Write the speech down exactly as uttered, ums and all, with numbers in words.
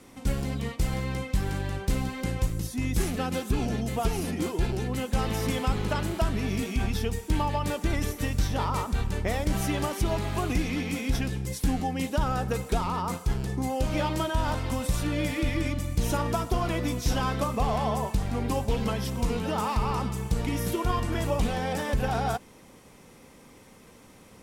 Si strada su passione che insieme a tanti amici ma vanno festeggiare e insieme sono felici stu comitato che lo chiamano così Salvatore di Giacomo non dopo mai scordare chi sto nome volere